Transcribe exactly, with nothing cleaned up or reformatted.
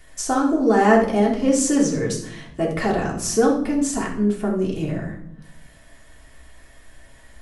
saw the lad and his scissors that cut out silk and satin from the air.